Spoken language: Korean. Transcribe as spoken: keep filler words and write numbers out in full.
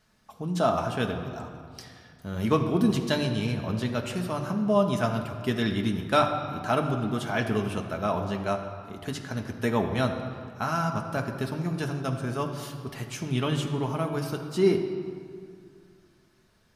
혼자 하셔야 됩니다. 어, 이건 모든 직장인이 언젠가 최소한 한 번 이상은 겪게 될 일이니까 다른 분들도 잘 들어두셨다가 언젠가 퇴직하는 그때가 오면 아 맞다 그때 손경제 상담소에서 뭐 대충 이런 식으로 하라고 했었지